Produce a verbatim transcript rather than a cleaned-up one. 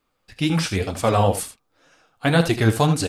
gegen schweren Verlauf. Ein Artikel von